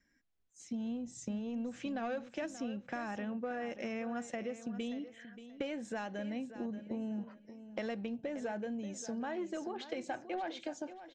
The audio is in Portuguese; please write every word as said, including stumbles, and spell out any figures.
Sim, sim. No final eu fiquei assim, caramba, é é uma série assim bem pesada, né? O, o- ela é bem pesada nisso, mas eu gostei, sabe? Eu acho que essa